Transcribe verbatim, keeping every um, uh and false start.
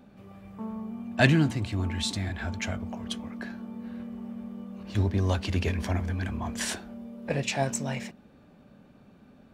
I do not think you understand how the tribal courts work. You will be lucky to get in front of them in a month. But a child's life